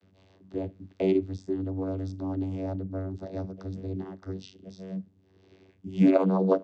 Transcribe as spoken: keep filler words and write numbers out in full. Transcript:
eighty percent of the world is going to hell to burn forever because they're not Christians. You don't know what